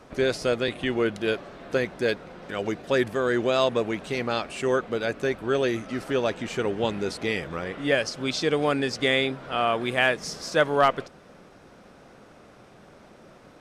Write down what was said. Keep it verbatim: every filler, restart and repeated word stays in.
This, I think you would uh, think that, you know, we played very well, but we came out short. But I think really you feel like you should have won this game, right? Yes, we should have won this game. Uh, we had several opportunities.